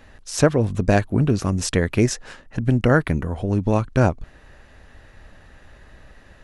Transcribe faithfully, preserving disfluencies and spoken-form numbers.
Several of the back windows on the staircase had been darkened or wholly blocked up.